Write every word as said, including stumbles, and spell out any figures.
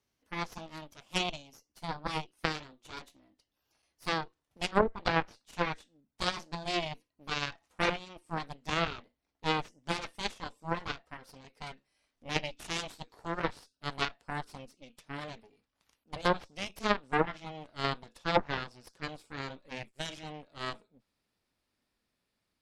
pressing into Hades to await final judgment. So the Orthodox Church does believe that praying for the dead is beneficial for that person. It could maybe change the course of that person's eternity. The most detailed version of the toll houses comes from a vision of